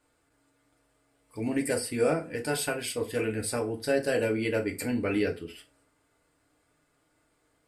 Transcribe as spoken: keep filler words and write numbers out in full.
Komunikazioa eta sare sozialen ezagutza eta erabilera bikain baliatuz.